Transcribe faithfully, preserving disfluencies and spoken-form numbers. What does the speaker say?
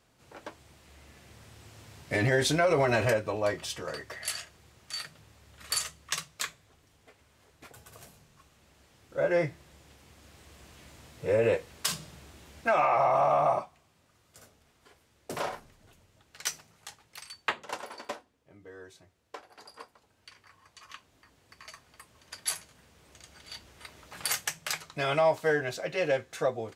And here's another one that had the light strike. Ready? Hit it. Ah! Embarrassing. Now, in all fairness, I did have trouble with